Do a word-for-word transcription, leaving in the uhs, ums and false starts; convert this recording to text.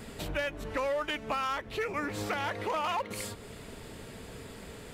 that's guarded by a killer Cyclops?